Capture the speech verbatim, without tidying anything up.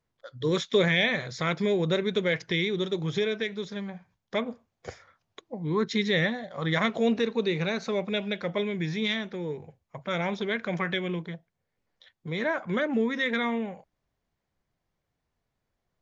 दोस्त तो हैं साथ में, उधर भी तो बैठते ही, उधर तो घुसे रहते एक दूसरे में। तब तो वो चीजें हैं, और यहाँ कौन तेरे को देख रहा है, सब अपने अपने कपल में बिजी हैं, तो अपना आराम से बैठ कंफर्टेबल होके। मेरा मैं मूवी देख रहा हूँ।